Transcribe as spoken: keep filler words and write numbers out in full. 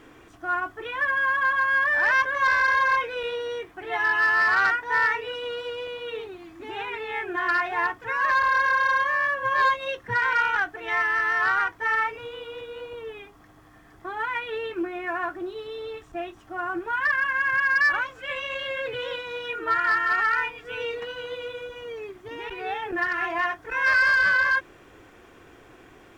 Прятали, прятали, зеленая травонька, прятали. Ой, мы огнишечко манжили, манжили, зеленая трава.